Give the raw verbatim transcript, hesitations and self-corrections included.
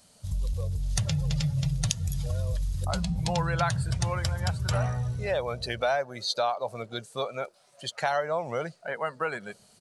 More relaxed this morning than yesterday? Yeah, it weren't too bad. We started off on a good foot and it just carried on, really. It went brilliantly.